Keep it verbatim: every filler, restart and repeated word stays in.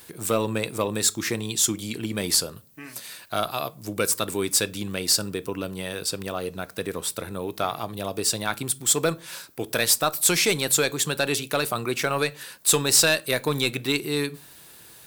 velmi, velmi zkušený sudí Lee Mason. Hmm. A vůbec ta dvojice Dean Mason by podle mě se měla jednak tedy roztrhnout a, a měla by se nějakým způsobem potrestat, což je něco, jak už jsme tady říkali v Angličanovi, co my se jako někdy